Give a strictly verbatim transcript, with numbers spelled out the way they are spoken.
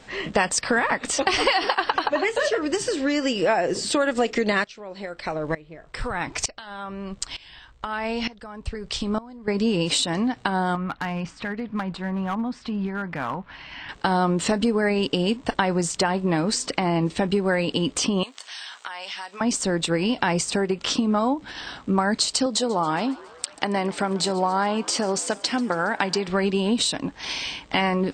That's correct. But this is your, this is really uh, sort of like your natural hair color right here. Correct. Um, I had gone through chemo and radiation. Um, I started my journey almost a year ago. Um, February eighth, I was diagnosed, and February eighteenth, I had my surgery. I started chemo March till July. And then from July till September, I did radiation. And